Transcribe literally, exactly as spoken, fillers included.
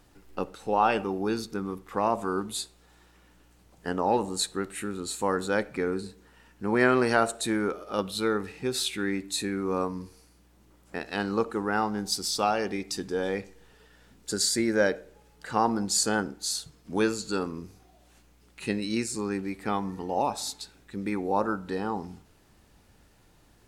apply the wisdom of Proverbs and all of the scriptures as far as that goes. And we only have to observe history to um, and look around in society today to see that common sense, wisdom can easily become lost, can be watered down.